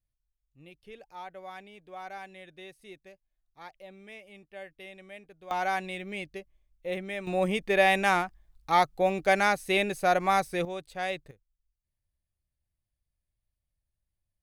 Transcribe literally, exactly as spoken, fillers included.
निखिल आडवाणी द्वारा निर्देशित आ एम्मे एंटरटेनमेंट द्वारा निर्मित, एहिमे मोहित रैना आ कोंकणा सेन शर्मा सेहो छथि।